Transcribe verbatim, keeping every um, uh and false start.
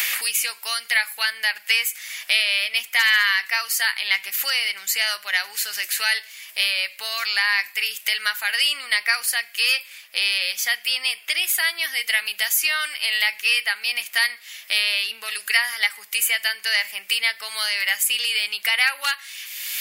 juicio contra Juan D'Artés eh, en esta causa en la que fue denunciado por abuso sexual eh, por la actriz Thelma Fardín, una causa que eh, ya tiene tres años de tramitación, en la que también están eh, involucradas la justicia tanto de Argentina como de Brasil y de Nicaragua.